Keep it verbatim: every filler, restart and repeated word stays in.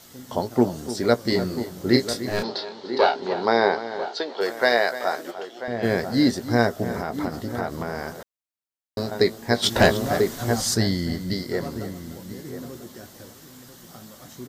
ของกลุ่มศิลปิน Lids and จากเมียนมาซึ่งเผยแพร่ผ่านเมื่อยี่สิบห้ากุมภาพันธ์ที่ผ่านมาติดแฮชแท็กติดแฮชซีดีเอ็ม